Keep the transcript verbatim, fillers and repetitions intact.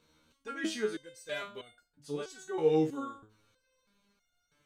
Dementio is a good stat book, so let's just go over